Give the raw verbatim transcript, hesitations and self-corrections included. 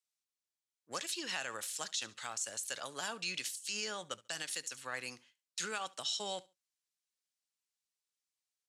What if you had a reflection process that allowed you to feel the benefits of writing throughout the whole